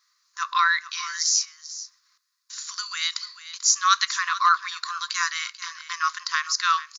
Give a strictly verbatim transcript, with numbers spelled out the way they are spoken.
the art is fluid. It's not the kind of art where you can look at it and, and oftentimes go,